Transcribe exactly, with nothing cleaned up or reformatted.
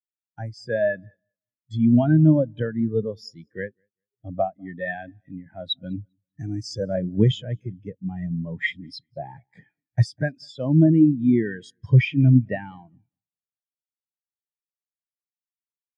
I said, do you want to know a dirty little secret about your dad and your husband? And I said, I wish I could get my emotions back. I spent so many years pushing them down.